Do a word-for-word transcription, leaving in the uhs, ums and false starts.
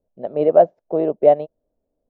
मेरे पास कोई रुपया नहीं,